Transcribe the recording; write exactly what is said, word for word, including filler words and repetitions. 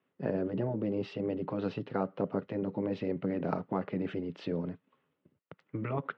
Eh, vediamo bene insieme di cosa si tratta partendo come sempre da qualche definizione. Blockchain